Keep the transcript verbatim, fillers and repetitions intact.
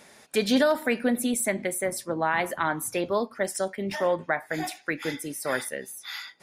Digital frequency synthesis relies on stable crystal-controlled reference frequency sources.